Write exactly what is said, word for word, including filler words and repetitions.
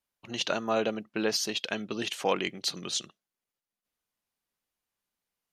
noch nicht einmal damit belästigt, einen Bericht vorlegen zu müssen.